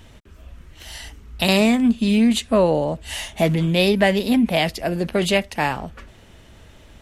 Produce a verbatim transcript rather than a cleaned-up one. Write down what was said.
An huge hole had been made by the impact of the projectile.